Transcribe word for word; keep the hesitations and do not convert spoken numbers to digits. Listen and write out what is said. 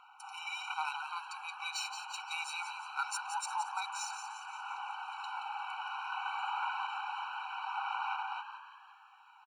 Sports complex.